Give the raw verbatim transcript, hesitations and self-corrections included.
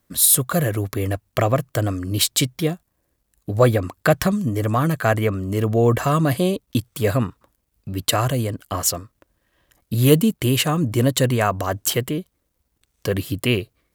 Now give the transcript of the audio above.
सुकररूपेण प्रवर्तनं निश्चित्य, वयं कथं निर्माणकार्यं निर्वोढामहे इत्यहं विचारयन् आसम्। यदि तेषां दिनचर्या बाध्यते तर्हि ते